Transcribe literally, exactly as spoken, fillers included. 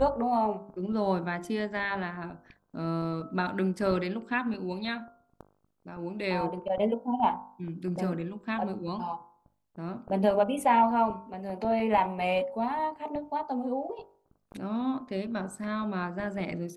nước đúng không? Đúng rồi, và chia ra là ờ, bảo đừng chờ đến lúc khát mới uống nhá. Và uống đều. À, đừng chờ đến lúc khát à? Ừ, đừng chờ đến lúc khát mới uống. À. Đó. Bình thường bà biết sao không? Bình thường tôi làm mệt quá, khát nước quá tôi mới uống ấy. Đó, thế bảo sao mà da rẻ rồi